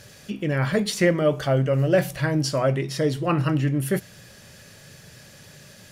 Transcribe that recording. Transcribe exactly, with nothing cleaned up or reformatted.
In our H T M L code on the left hand side it says one hundred fifty.